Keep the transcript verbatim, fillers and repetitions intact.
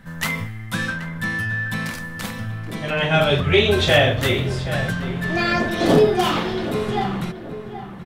Can I have a green chair, please? Now green chair.